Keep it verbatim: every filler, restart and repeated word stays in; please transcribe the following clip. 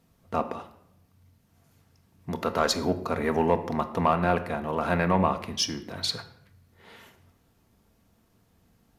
Tapa. Mutta taisi hukkarievun loppumattomaan nälkään olla hänen omaakin syytänsä.